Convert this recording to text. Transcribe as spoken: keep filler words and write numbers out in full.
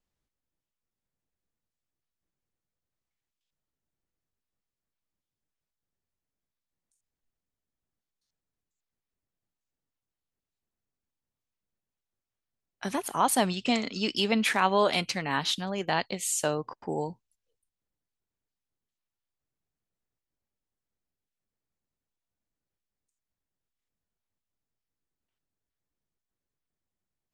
Oh, that's awesome. You can you even travel internationally. That is so cool.